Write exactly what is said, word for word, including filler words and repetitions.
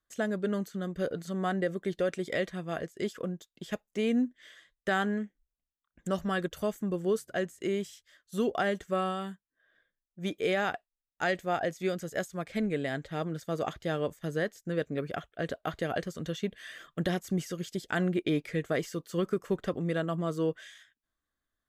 lange Bindung zu einem, zu einem Mann, der wirklich deutlich älter war als ich. Und ich habe den dann nochmal getroffen, bewusst, als ich so alt war, wie er alt war, als wir uns das erste Mal kennengelernt haben. Das war so acht Jahre versetzt. Ne? Wir hatten, glaube ich, acht, acht Jahre Altersunterschied. Und da hat es mich so richtig angeekelt, weil ich so zurückgeguckt habe und mir dann nochmal so